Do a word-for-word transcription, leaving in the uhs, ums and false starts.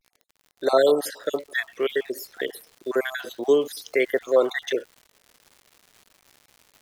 Lions help prey in space, whereas wolves take advantage of